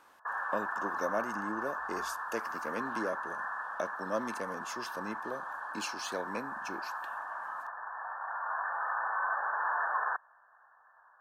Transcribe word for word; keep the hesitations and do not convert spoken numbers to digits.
El programari lliure és tècnicament viable, econòmicament sostenible i socialment just.